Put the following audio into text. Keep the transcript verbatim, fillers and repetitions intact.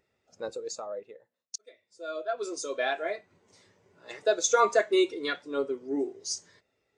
And that's what we saw right here. Okay, so that wasn't so bad, right? You have to have a strong technique and you have to know the rules.